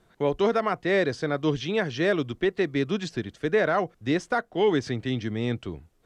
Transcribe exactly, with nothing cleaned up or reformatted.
O autor da matéria, senador Jim Argelo, do P T B do Distrito Federal, destacou esse entendimento.